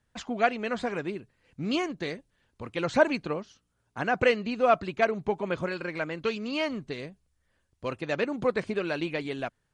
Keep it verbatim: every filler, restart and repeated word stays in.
jugar y menos agredir. Miente porque los árbitros han aprendido a aplicar un poco mejor el reglamento y miente porque de haber un protegido en la Liga y en la